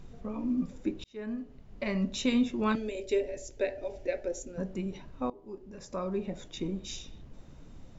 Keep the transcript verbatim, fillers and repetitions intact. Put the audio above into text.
from fiction and change one major aspect of their personality, how would the story have changed?